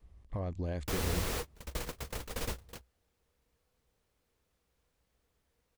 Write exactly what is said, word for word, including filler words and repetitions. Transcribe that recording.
Pod laughed at him.